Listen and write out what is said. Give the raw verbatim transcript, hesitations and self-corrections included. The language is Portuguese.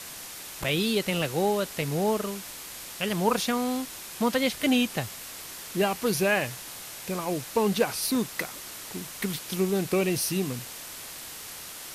Bahia tem lagoa, tem morro. Olha, morros são montanhas pequenitas. Já, pois é. Tem lá o Pão de Açúcar, com o Cristo Redentor em cima.